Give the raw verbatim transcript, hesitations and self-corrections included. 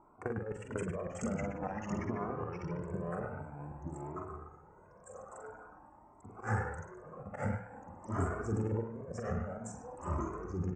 Also die, also die